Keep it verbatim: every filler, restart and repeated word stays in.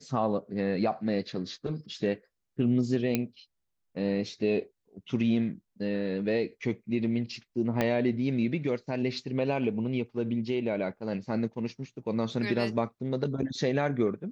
sağla, e, yapmaya çalıştım. İşte kırmızı renk, e, işte oturayım e, ve köklerimin çıktığını hayal edeyim gibi görselleştirmelerle bunun yapılabileceğiyle alakalı. Hani seninle konuşmuştuk. Ondan sonra biraz Evet. baktığımda da böyle şeyler gördüm.